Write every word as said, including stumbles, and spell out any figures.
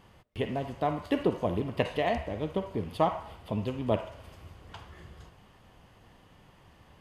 Hiện nay chúng ta tiếp tục quản lý một chặt chẽ tại các chốt kiểm soát phòng chống dịch bệnh.